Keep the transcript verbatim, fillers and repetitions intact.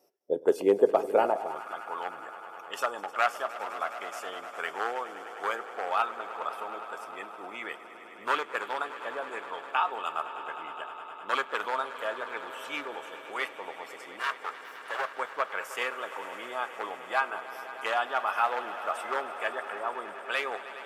el presidente Pastrana con el Plan Colombia. Esa democracia por la que se entregó el cuerpo, alma y corazón del presidente Uribe. No le perdonan que haya derrotado la narcoguerrilla. No le perdonan que haya reducido los secuestros, los asesinatos, que haya puesto a crecer la economía colombiana, que haya bajado la inflación, que haya creado empleo.